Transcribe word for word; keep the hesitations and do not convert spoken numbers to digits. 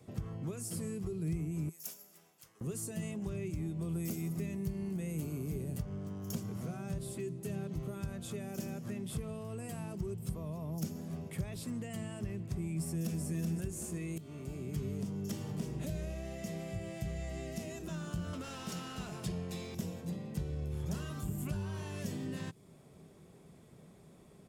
was to believe the same way you believed in me. If I should doubt and cry and shout out, then surely I would fall, crashing down in pieces in the sea. Hey mama, I'm flying now.